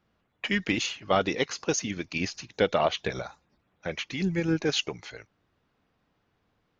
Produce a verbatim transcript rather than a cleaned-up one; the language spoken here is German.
Typisch war die expressive Gestik der Darsteller, ein Stilmittel des Stummfilms.